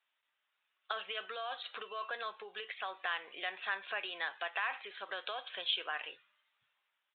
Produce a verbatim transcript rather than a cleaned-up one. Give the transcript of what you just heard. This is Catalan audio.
Els diablots provoquen el públic saltant, llançant farina, petards i sobretot fent xivarri.